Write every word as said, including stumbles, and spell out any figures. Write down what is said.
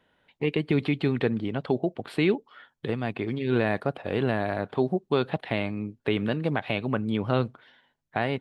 cái cái chương chương chương trình gì nó thu hút một xíu, để mà kiểu như là có thể là thu hút ờ, khách hàng tìm đến cái mặt hàng của mình nhiều hơn đấy.